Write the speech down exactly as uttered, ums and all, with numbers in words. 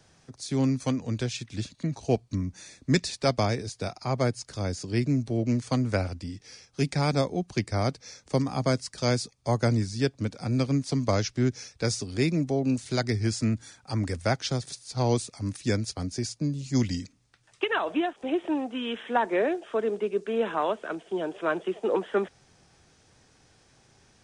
Aktionen von unterschiedlichen Gruppen. Mit dabei ist der Arbeitskreis Regenbogen von Verdi. Ricarda Obrigad vom Arbeitskreis organisiert mit anderen zum Beispiel das Regenbogenflagge hissen am Gewerkschaftshaus am vierundzwanzigsten Juli. Genau, wir hissen die Flagge vor dem D G B-Haus am vierundzwanzigsten um fünf